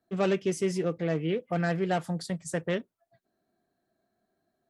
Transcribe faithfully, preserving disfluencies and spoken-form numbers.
une valeur qui est saisie au clavier, on a vu la fonction qui s'appelle